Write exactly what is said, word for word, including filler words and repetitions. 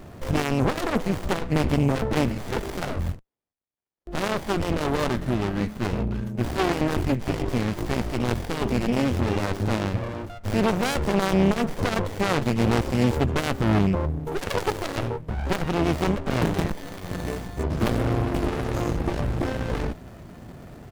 then why don't you start making martinis yourself? I also need my water cooler refilled. The Syrian refugees tasted more salty than usual last time. See, the rat and I must stop charging you to use the bathroom. Capitalism ends.